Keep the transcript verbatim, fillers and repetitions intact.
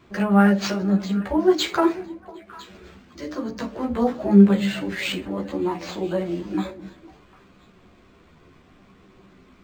Открывается внутри полочка. Вот это вот такой балкон большущий. Вот он отсюда видно.